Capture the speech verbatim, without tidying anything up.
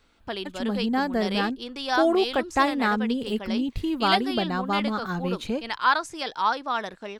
મહિના દરમિયાન કોળુકટ્ટાઈ નામની એક મીઠી વાડી બનાવવામાં આવે છે. அரசியல் ஆய்வாளர்கள்